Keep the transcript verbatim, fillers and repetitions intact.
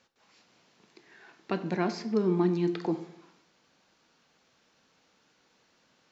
подбрасываю монетку.